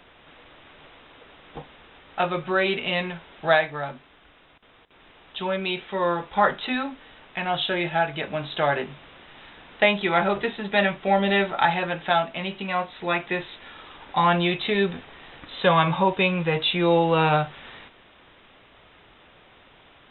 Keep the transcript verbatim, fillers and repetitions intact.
of a braid-in rag rub. Join me for part two, and I'll show you how to get one started. Thank you. I hope this has been informative. I haven't found anything else like this on YouTube, so I'm hoping that you'll uh,